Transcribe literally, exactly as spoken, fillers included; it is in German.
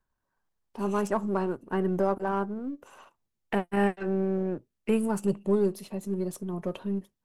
Da war ich auch bei einem Burgerladen. Ähm, irgendwas mit Bulls. Ich weiß nicht mehr, wie das genau dort heißt.